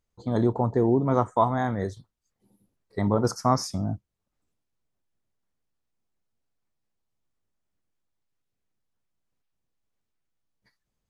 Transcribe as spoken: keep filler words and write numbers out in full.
pouquinho ali o conteúdo, mas a forma é a mesma. Tem bandas que são assim, né?